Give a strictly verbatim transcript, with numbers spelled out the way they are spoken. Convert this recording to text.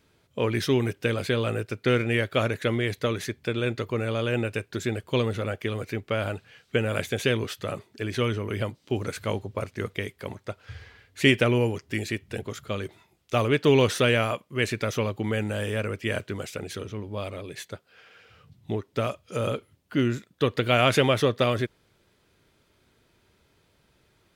oli suunnitteilla sellainen, että Törni ja kahdeksan miestä olisi sitten lentokoneella lennätetty sinne kolmensadan kilometrin päähän venäläisten selustaan. Eli se olisi ollut ihan puhdas kaukopartiokeikka, mutta siitä luovuttiin sitten, koska oli talvi tulossa ja vesitasolla kun mennään ja järvet jäätymässä, niin se olisi ollut vaarallista. Mutta äh, kyllä totta kai asemasota on sitten